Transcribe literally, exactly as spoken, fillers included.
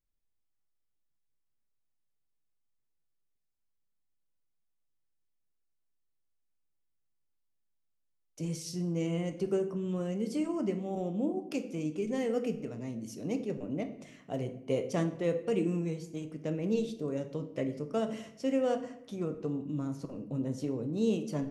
ですね。っていうか、もう エヌジーオー でも儲けていけないわけではないんですよね、基本ね。あれって、ちゃんとやっぱり運営していくために人を雇ったりとか、それは企業と、まあ、そう同じように、ちゃん